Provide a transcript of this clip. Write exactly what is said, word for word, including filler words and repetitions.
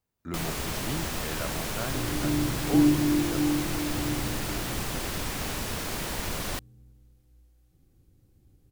Le mont Fuji est la montagne la plus haute du Japon.